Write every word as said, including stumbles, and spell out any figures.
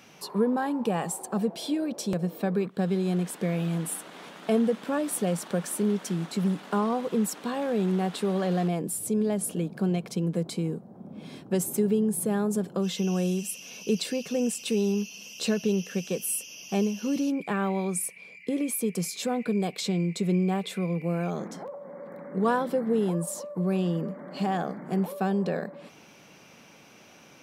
Remind guests of the purity of the Fabric Pavilion experience and the priceless proximity to the awe-inspiring natural elements seamlessly connecting the two. The soothing sounds of ocean waves, a trickling stream, chirping crickets, and hooting owls elicit a strong connection to the natural world. While the winds, rain, hail, and thunder